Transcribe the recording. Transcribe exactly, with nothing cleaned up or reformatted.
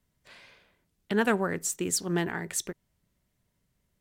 In other words, these women are experiencing